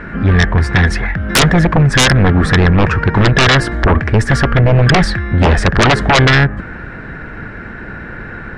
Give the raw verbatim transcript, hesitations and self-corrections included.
y en la constancia. Antes de comenzar, me gustaría mucho que comentaras por qué estás aprendiendo inglés, ya sea por la escuela,